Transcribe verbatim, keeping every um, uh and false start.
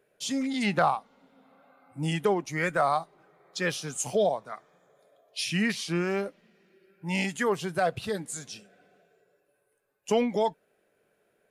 心意的，你都觉得这是错的，其实你就是在骗自己。中国